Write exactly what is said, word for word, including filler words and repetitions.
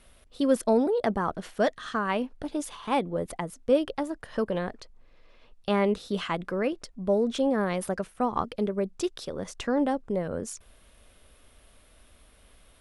He was only about a foot high, but his head was as big as a coconut. And he had great bulging eyes like a frog and a ridiculous turned-up nose.